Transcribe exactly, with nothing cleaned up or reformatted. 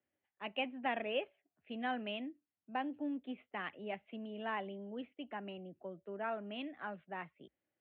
Aquests darrers, finalment, van conquistar i assimilar lingüísticament i culturalment els dacis.